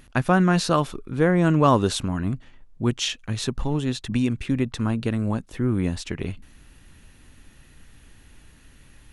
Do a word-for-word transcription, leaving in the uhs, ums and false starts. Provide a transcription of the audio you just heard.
I find myself very unwell this morning, which I suppose is to be imputed to my getting wet through yesterday.